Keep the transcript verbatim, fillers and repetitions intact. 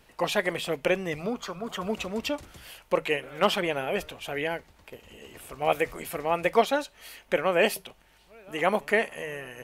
Cosa que me sorprende mucho, mucho, mucho, mucho, porque no sabía nada de esto. Sabía que informaban de, informaban de cosas, pero no de esto. Digamos que eh,